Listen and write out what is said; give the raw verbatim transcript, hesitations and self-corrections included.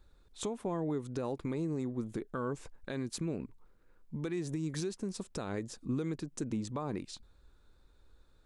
So far we've dealt mainly with the Earth and its moon, but is the existence of tides limited to these bodies?